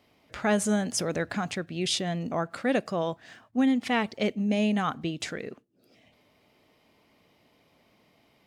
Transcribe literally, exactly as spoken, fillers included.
presence or their contribution are critical, when in fact it may not be true.